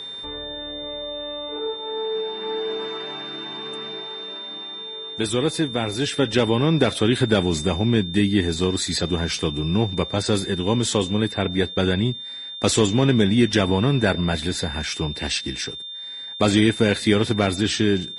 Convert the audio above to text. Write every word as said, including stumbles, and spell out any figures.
وزارت ورزش و جوانان در تاریخ دوازدهم دی هزار و سیصد و هشتاد و نه و پس از ادغام سازمان تربیت بدنی و سازمان ملی جوانان در مجلس هشتم تشکیل شد. وظایف و اختیارات ورزش